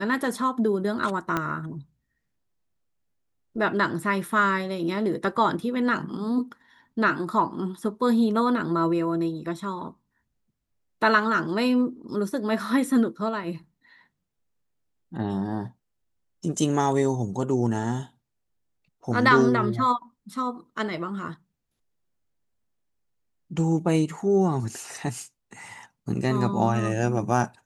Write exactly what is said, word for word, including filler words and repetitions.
ก็น่าจะชอบดูเรื่องอวตารแบบหนังไซไฟอะไรอย่างเงี้ยหรือแต่ก่อนที่เป็นหนังหนังของซูเปอร์ฮีโร่หนังมาเวลอะไรอย่างงี้ก็ชอบแต่หลังๆไม่รู้สึกไม่ค่อยสนุกเท่าไหร่อ่าจริงๆมาเวลผมก็ดูนะผมดูแล้วดำดำชอบชอบอันไหนบ้างคะดูไปทั่วเหมือนกันเหมือนกัอ๋อนกับออยเลยแล้วแบบว่า